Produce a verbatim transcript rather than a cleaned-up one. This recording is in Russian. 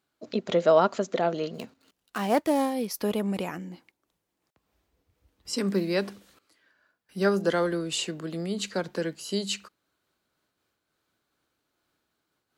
и привела к выздоровлению. А это история Марианны. Всем привет! Я выздоравливающая булимичка, орторексичка.